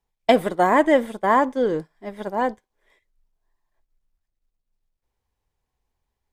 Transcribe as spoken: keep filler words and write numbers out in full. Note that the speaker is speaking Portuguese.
É verdade, é verdade, é verdade.